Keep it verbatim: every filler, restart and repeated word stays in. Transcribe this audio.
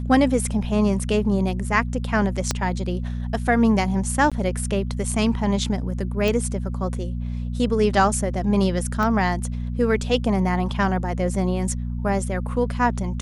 One of his companions gave me an exact account of this tragedy, affirming that himself had escaped the same punishment with the greatest difficulty. He believed also that many of his comrades, who were taken in that encounter by those Indians, were as their cruel captain